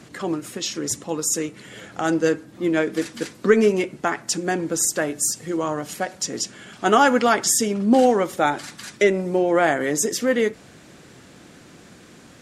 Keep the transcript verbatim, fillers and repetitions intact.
common fisheries policy and the, you know, the, the bringing it back to member states who are affected. And I would like to see more of that in more areas. It's really a